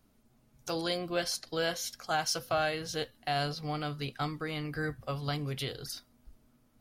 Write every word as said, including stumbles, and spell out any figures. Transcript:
The linguist list classifies it as one of the Umbrian group of languages.